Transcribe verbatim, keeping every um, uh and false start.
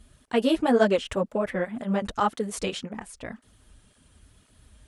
I gave my luggage to a porter and went off to the station master.